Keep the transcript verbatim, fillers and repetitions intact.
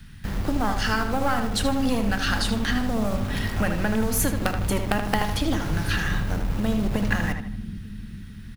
คุณหมอคะเมื่อวานช่วงเย็นนะคะช่วงห้าโมงเหมือนมันรู้สึกแบบเจ็บแป๊บๆที่หลังนะคะแบบไม่รู้เป็นอะไร